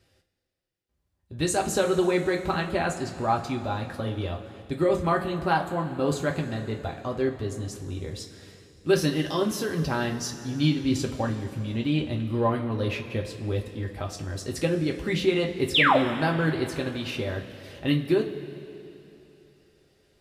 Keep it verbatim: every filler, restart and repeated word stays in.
This episode of the Wavebreak Podcast is brought to you by Klaviyo, the growth marketing platform most recommended by other business leaders. Listen, in uncertain times, you need to be supporting your community and growing relationships with your customers. It's going to be appreciated, it's going to be remembered, it's going to be shared. And in good